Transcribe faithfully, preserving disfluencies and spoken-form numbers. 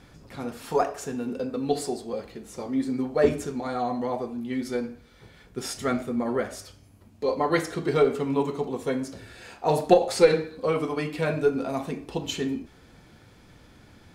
kind of flexing and, and the muscles working. So I'm using the weight of my arm rather than using the strength of my wrist. But my wrist could be hurting from another couple of things. I was boxing over the weekend and, and I think punching